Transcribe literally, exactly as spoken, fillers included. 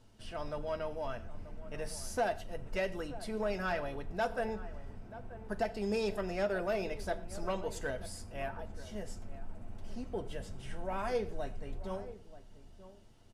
On the one oh one. It is such a deadly two-lane highway with nothing protecting me from the other lane except some rumble strips. And I just, people just drive like they don't